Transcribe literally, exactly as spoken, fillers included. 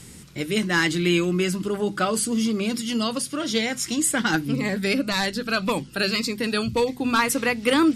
É verdade, Lê, ou mesmo provocar o surgimento de novos projetos, quem sabe? É verdade. Pra, bom, para a gente entender um pouco mais sobre a grande